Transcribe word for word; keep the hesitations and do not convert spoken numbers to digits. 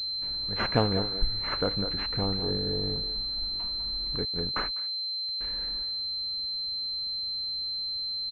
My scan is starting to scan the, the events.